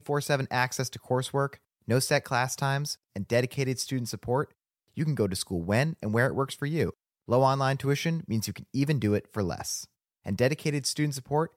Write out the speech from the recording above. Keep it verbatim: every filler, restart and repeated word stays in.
twenty-four seven access to coursework, no set class times, and dedicated student support, you can go to school when and where it works for you. Low online tuition means you can even do it for less. And dedicated student support